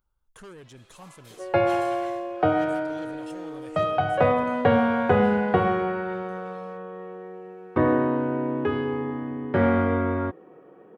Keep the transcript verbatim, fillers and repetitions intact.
Courage and confidence.